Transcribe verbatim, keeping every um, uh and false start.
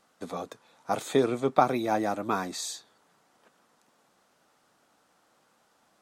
Eisteddfod ar ffurf y bariau ar y maes.